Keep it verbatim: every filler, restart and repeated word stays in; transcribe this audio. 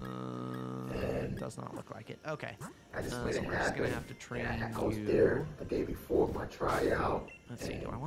Uh, does not look like it. Okay. I just uh, so we're just gonna have to train you. I was there the day before my tryout. Let's see. Do I want